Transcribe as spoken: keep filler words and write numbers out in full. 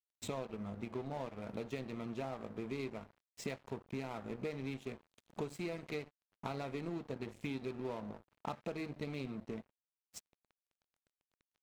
Sodoma, di Gomorra, la gente mangiava, beveva, si accoppiava. Ebbene dice, così anche alla venuta del Figlio dell'uomo, apparentemente